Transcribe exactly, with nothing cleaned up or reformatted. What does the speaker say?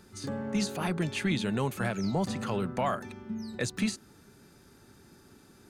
These vibrant trees are known for having multicolored bark. As pieces